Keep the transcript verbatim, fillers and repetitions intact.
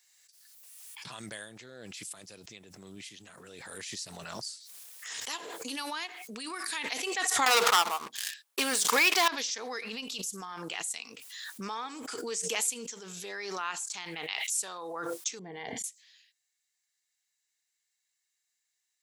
Tom Berenger, and she finds out at the end of the movie she's not really her, she's someone else. That, you know what? We were kind of, I think that's part of the problem. It was great to have a show where it even keeps mom guessing. Mom was guessing till the very last ten minutes, so, or two minutes.